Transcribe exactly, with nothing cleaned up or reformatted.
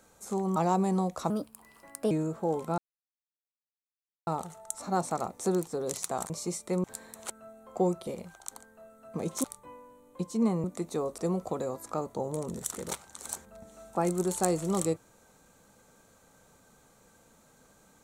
そう粗めの紙っていう方がサラサラツルツルしたシステム合計、まあ、1, いちねんの手帳でもこれを使うと思うんですけど、バイブルサイズの月